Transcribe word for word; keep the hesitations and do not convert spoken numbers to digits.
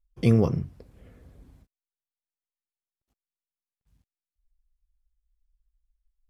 英文。